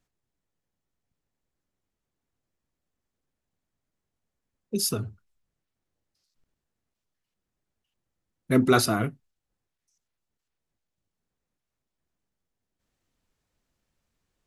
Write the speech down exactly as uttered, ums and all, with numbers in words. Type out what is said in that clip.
Eso. Reemplazar.